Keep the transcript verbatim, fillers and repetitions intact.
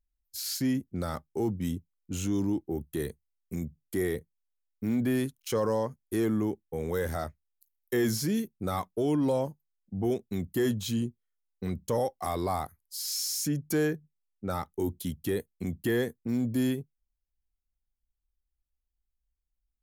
si na obi zuru oke nke ndị chọrọ ịlụ onwe ha. Ezinụlọ bụ nke ji ntọala site na okike nke ndị